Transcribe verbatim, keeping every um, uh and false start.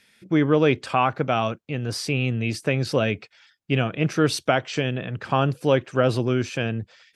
we really talk about in the scene these things like, you know, introspection and conflict resolution